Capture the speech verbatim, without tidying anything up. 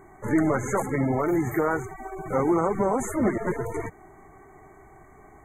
doing my shopping, one of these guys uh, will hold my horse for me.